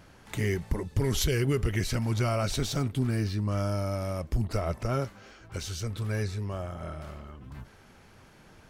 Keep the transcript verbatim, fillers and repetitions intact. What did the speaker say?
che pro- prosegue perché siamo già alla sessantunesima puntata, la sessantunesima